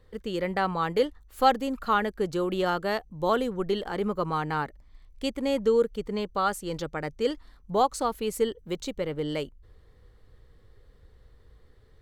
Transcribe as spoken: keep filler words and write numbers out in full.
இரண்டாயிரத்து இரண்டாம் ஆண்டில் ஃபர்தீன் கானுக்கு ஜோடியாக பாலிவுட்டில் அறிமுகமானார். கித்னே தூர் கித்னே பாஸ் என்ற படத்தில் பாக்ஸ் ஆஃபிஸில் வெற்றி பெறவில்லை.